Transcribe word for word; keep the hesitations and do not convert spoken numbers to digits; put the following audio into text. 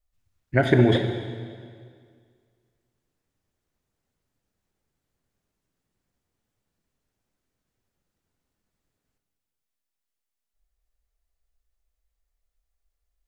نفس الموسم.